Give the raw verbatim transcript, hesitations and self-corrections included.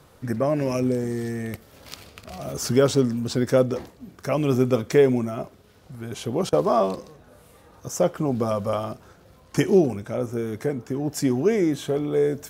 דיברנו על הסוגיה של מה שנקרא, קראנו לזה דרכי אמונה, ושבוע שעבר עסקנו בתיאור, נקרא לזה, כן, תיאור ציורי של